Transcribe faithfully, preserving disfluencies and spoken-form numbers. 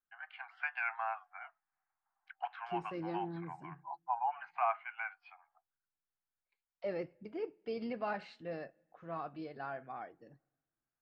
gibi kimse girmezdi. Oturma Kimse odasında girmezdi. oturulurdu. Salon misafirler içindi. Evet, bir de belli başlı kurabiyeler vardı.